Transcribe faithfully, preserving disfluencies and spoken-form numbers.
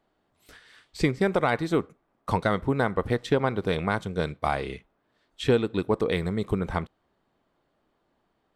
สิ่งที่อันตรายที่สุดของการเป็นผู้นำประเภทเชื่อมั่นในตัวเองมากจนเกินไปเชื่อลึกๆว่าตัวเองนั้นมีคุณธรรม